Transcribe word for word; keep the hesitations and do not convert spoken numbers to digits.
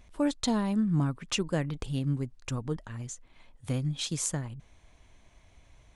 For a time, Margaret regarded him with troubled eyes. Then she sighed.